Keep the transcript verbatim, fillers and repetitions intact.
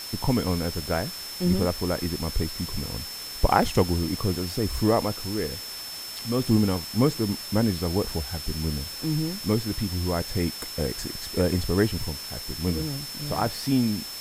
to comment on as a guy, mm-hmm. because I feel like, is it my place to comment on? But I struggle with it because, as I say, throughout my career, most of the women, I've, most of the managers I've worked for have been women. Mm-hmm. Most of the people who I take uh, ex- uh, inspiration from have been women. Mm-hmm. Yeah. So I've seen